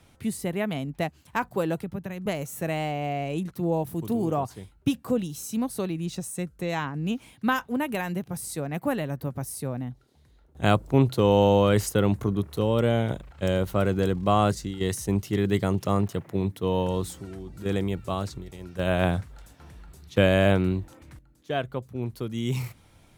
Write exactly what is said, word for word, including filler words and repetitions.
più seriamente a quello che potrebbe essere il tuo futuro, futuro sì. Piccolissimo, soli diciassette anni, ma una grande passione. Qual è la tua passione? È appunto essere un produttore, eh, fare delle basi e sentire dei cantanti appunto su delle mie basi mi rende, cioè cerco appunto di